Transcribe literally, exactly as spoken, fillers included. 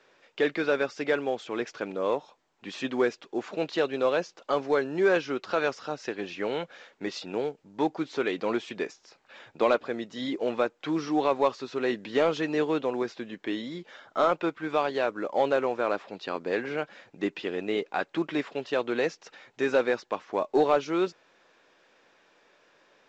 Quelques averses également sur l'extrême nord. Du sud-ouest aux frontières du nord-est, un voile nuageux traversera ces régions, mais sinon, beaucoup de soleil dans le sud-est. Dans l'après-midi, on va toujours avoir ce soleil bien généreux dans l'ouest du pays, un peu plus variable en allant vers la frontière belge, des Pyrénées à toutes les frontières de l'est, des averses parfois orageuses.